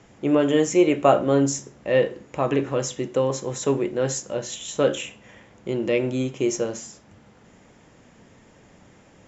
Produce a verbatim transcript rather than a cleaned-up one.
Emergency departments at public hospitals also witnessed a surge in dengue cases